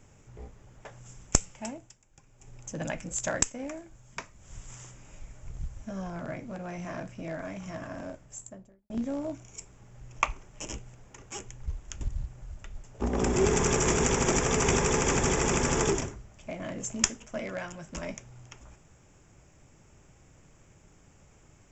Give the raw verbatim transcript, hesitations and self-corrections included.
Okay, so then I can start there. All right, what do I have here? I have center needle. Okay, and I just need to play around with my